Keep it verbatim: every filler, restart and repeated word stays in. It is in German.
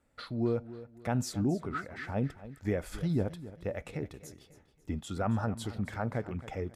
Schuhe. Ganz logisch erscheint, wer friert, der erkältet sich. Den Zusammenhang zwischen Krankheit und Kälte